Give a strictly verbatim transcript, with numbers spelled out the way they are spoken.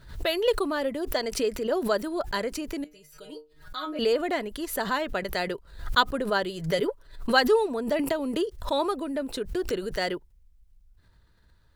పెండ్లి కుమారుడు తన చేతిలో వధువు అరచేతిని తీసుకుని ఆమె లేవడానికి సహాయపడతాడు. అప్పుడు వారు ఇద్దరూ వధువు ముందంట ఉండి హోమగుండం చుట్టూ తిరుగుతారు.